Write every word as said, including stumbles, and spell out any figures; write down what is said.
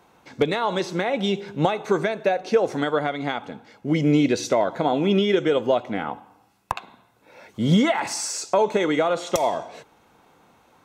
But now Miss Maggie might prevent that kill from ever having happened. We need a star. Come on, we need a bit of luck now. Yes! Okay, we got a star.